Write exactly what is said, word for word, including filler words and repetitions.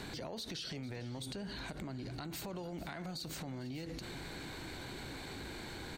nicht ausgeschrieben werden musste, hat man die Anforderungen einfach so formuliert,